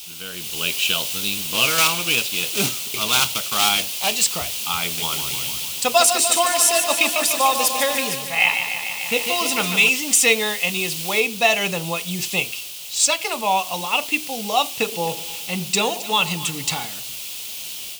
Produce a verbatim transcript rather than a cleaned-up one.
Very Blake Shelton-y. Butter on a biscuit. I laughed, I cried. I just cried. I won. Tobuscus Torres said, okay, first of all, this parody is bad. Pitbull is an amazing singer, and he is way better than what you think. Second of all, a lot of people love Pitbull and don't want him to retire.